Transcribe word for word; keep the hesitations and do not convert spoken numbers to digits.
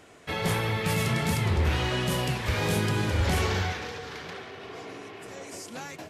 Tastes like